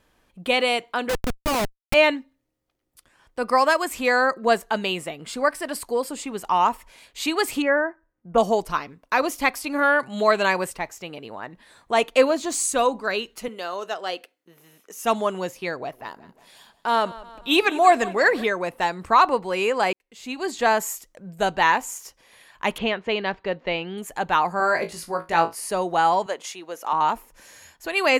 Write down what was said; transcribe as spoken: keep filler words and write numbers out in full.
get it under control. And the girl that was here was amazing. She works at a school, so she was off. She was here the whole time. I was texting her more than I was texting anyone. Like, it was just so great to know that, like, th- someone was here with them. Um, um, even more than we're here with them, probably. Like, she was just the best. I can't say enough good things about her. It just worked out so well that she was off. So anyways,